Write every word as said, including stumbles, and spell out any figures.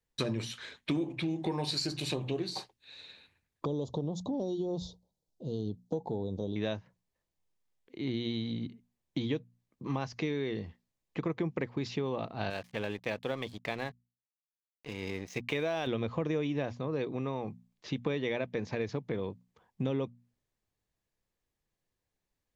años. ¿Tú, tú conoces estos autores? Con los conozco a ellos eh, poco en realidad. Y, y yo, más que, yo creo que un prejuicio a- hacia la literatura mexicana eh, se queda a lo mejor de oídas, ¿no? De uno sí puede llegar a pensar eso, pero no lo